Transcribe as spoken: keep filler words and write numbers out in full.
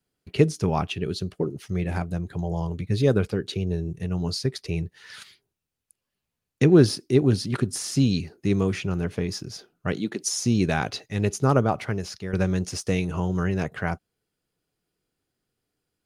kids to watch it, it was important for me to have them come along because yeah, they're thirteen and, and almost sixteen. It was, it was, you could see the emotion on their faces, right? You could see that. And it's not about trying to scare them into staying home or any of that crap.